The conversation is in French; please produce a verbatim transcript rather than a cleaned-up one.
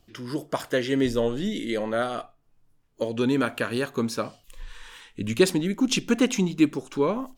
toujours partagé mes envies et on a ordonné ma carrière comme ça. Et Ducasse me dit, écoute, j'ai peut-être une idée pour toi.